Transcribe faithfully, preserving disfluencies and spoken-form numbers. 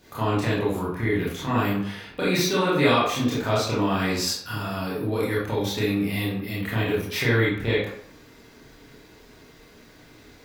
content over a period of time, but you still have the option to customize uh, what you're posting and, and kind of cherry pick